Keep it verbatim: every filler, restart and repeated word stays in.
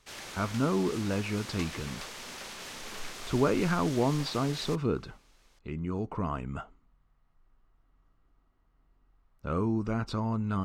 have no leisure taken to weigh how once I suffered in your crime. Oh, that our night